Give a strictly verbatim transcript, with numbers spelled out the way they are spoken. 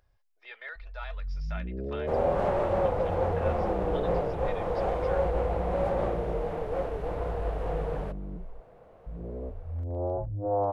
The American Dialect Society defines function as unanticipated exposure.